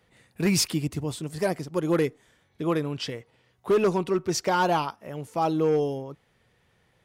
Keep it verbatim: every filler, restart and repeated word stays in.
rischi che ti possono fischiare, anche se poi rigore, rigore non c'è. Quello contro il Pescara è un fallo